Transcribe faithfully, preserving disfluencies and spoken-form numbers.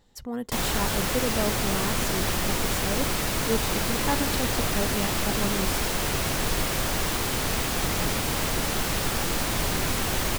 Just wanted to chat a bit about last week's episode, which if you haven't checked it out yet, that one was